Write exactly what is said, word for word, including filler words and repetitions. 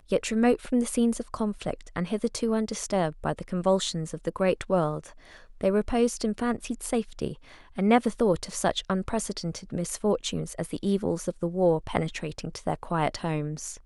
yet remote from the scenes of conflict and hitherto undisturbed by the convulsions of the great world, they reposed in fancied safety, and never thought of such unprecedented misfortunes as the evils of the war penetrating to their quiet homes.